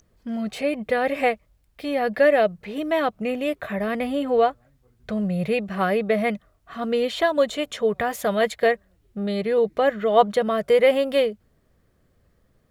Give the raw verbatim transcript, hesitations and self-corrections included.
मुझे डर है कि अगर अब भी मैं अपने लिए खड़ा नहीं हुआ, तो मेरे भाई बहन हमेशा मुझे छोटा समझ कर मेरे ऊपर रौब जमाते रहेंगे।